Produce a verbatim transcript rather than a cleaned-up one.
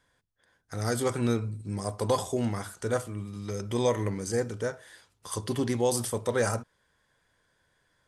انا عايز اقول لك ان مع التضخم، مع اختلاف الدولار لما زاد ده، خطته دي باظت، فاضطر يعدي.